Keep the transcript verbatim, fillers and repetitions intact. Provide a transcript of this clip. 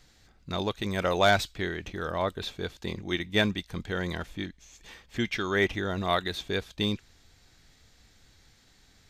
Now looking at our last period here, August fifteenth, we'd again be comparing our fu future rate here on August fifteenth.